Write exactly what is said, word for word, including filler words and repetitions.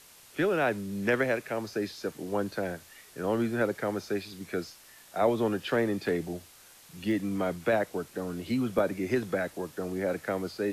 Phil and I never had a conversation except for one time. And the only reason we had a conversation is because I was on the training table getting my back work done. He was about to get his back work done. We had a conversation.